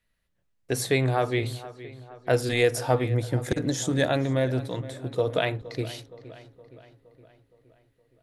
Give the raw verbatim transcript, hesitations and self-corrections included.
Deswegen habe ich, also jetzt habe ich mich im Fitnessstudio angemeldet und tue dort eigentlich